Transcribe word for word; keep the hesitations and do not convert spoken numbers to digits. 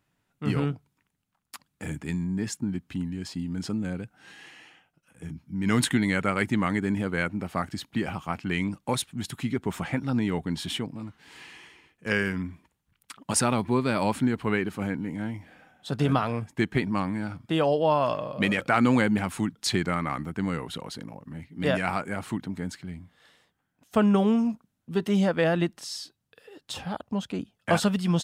mm-hmm. i år. Det er næsten lidt pinligt at sige, men sådan er det. Min undskyldning er, at der er rigtig mange i den her verden, der faktisk bliver her ret længe. Også hvis du kigger på forhandlerne i organisationerne. Og så har der jo både været offentlige og private forhandlinger, ikke? Så det er mange? Det er pænt mange, ja. Det er over... Men ja, der er nogle af dem, jeg har fulgt tættere end andre. Det må jeg jo så også indrømme, ikke? Men ja. jeg, har, jeg har fulgt dem ganske længe. For nogen vil det her være lidt tørt måske, ja. Og så vil de måske